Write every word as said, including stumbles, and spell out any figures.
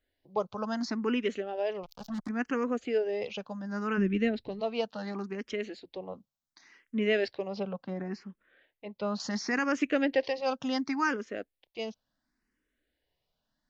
bueno, por lo menos en Bolivia se llamaba eso. Mi primer trabajo ha sido de recomendadora de videos, cuando había todavía los V H S, o tú no, ni debes conocer lo que era eso. Entonces, era básicamente atención al cliente igual, o sea, tienes